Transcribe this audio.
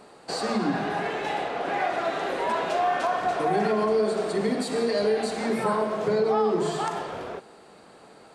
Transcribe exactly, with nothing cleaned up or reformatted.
Sí. The winner was Dmitry Elensky from Belarus.